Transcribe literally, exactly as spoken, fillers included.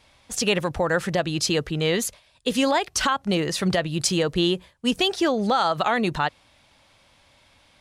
Investigative reporter for W T O P News. If you like top news from W T O P, we think you'll love our new podcast.